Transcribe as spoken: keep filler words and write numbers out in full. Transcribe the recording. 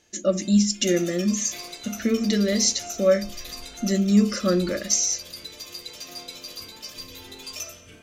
of East Germans approved a list for the new Congress.